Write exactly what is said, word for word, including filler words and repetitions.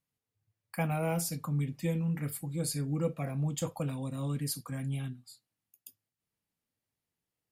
Canadá se convirtió en un refugio seguro para muchos colaboradores ucranianos.